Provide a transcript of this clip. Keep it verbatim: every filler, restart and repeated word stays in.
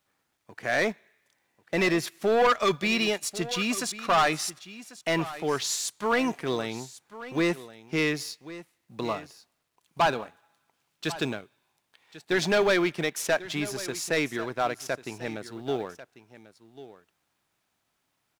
Okay? Okay. And it is for obedience for to Jesus obedience Christ, to Jesus Christ and for sprinkling, and for sprinkling with his with blood. His By the way, just By a note, just there's no way we can accept Jesus no as Savior without accepting him as Lord.